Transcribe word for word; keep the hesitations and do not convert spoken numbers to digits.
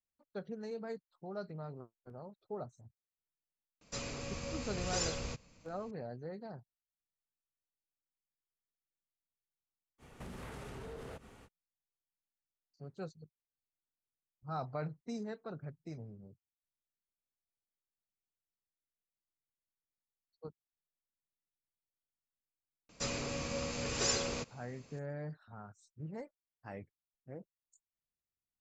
कठिन नहीं है भाई, थोड़ा दिमाग लगाओ, थोड़ा सा, बिल्कुल सा दिमाग लगाओगे आ जाएगा। सोचो सोचो। हाँ, बढ़ती है पर घटती नहीं है। तो हाइट है, हाँ सही है, हाइट है।